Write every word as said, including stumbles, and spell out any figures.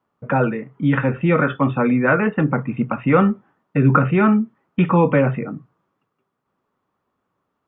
alcalde y ejerció responsabilidades en participación, educación y cooperación.